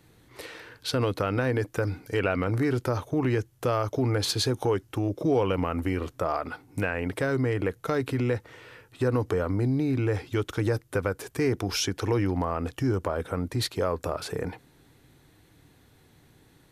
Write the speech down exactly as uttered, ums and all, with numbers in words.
Sanotaan näin, että elämän virta kuljettaa, kunnes se sekoittuu kuoleman virtaan. Näin käy meille kaikille ja nopeammin niille, jotka jättävät teepussit lojumaan työpaikan tiskialtaaseen.